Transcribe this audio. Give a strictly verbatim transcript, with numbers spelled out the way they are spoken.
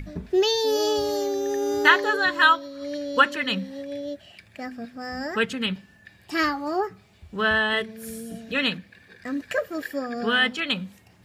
Me. That doesn't help. What's your name? Christopher. What's your name? Towel. What's your name? I'm Christopher. What's your name?